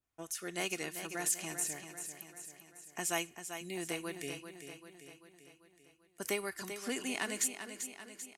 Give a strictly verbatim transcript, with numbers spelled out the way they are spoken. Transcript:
results were negative for breast cancer, as I, as I knew they would be. But they were completely unexpected.